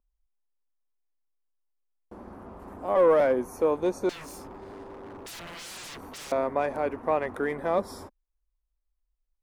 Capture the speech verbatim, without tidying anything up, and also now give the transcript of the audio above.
Alright, so this is uh, my hydroponic greenhouse.